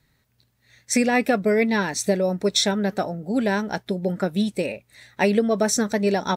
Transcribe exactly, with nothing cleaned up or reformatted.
Si Laika Bernas, dalawampu't siyam na taong gulang at tubong Cavite, ay lumabas ng kanilang